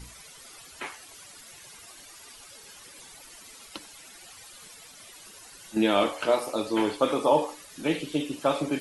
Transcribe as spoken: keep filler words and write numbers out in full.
Ja, krass. Also ich fand das auch richtig, richtig krass mit dem